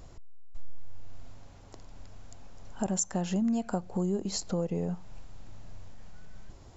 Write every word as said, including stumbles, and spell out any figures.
расскажи мне какую историю